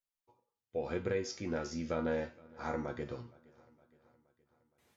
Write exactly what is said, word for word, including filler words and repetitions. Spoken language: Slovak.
po hebrejsky nazývané Harmagedon.